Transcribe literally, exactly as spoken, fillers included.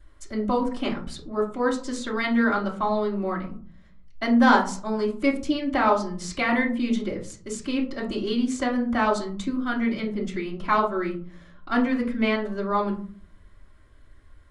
in both camps were forced to surrender on the following morning, and thus only fifteen thousand scattered fugitives escaped of the eighty-seven thousand two hundred infantry and cavalry under the command of the Roman.